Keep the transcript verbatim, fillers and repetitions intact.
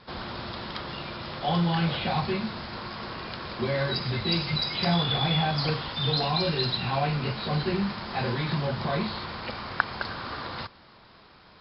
online shopping, where the big challenge I have with the wallet is how I can get something at a reasonable price.